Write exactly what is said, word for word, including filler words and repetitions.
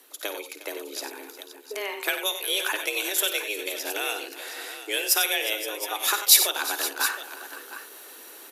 되고 있기 때문이잖아요. 네. 결국 이 갈등이 해소되기 위해서는 윤석열 내정부가 확 치고 나가든가